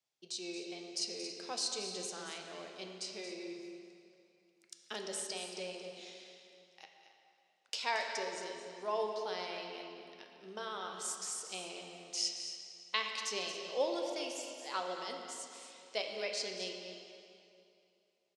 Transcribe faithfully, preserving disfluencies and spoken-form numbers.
you into costume design or into understanding characters and role-playing and masks and acting, all of these elements that you actually need